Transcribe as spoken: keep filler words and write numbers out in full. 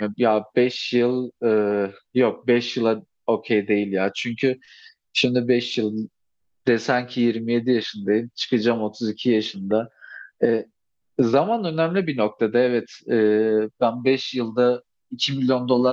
Ya beş yıl e, yok beş yıla okey değil ya. Çünkü şimdi beş yıl desen ki yirmi yedi yaşındayım. Çıkacağım otuz iki yaşında. E, Zaman önemli bir noktada. Evet, e, ben beş yılda iki milyon dolar